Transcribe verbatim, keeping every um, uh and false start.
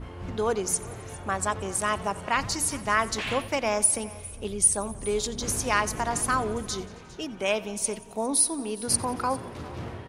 Mas apesar da praticidade que oferecem, eles são prejudiciais para a saúde e devem ser consumidos com cautela.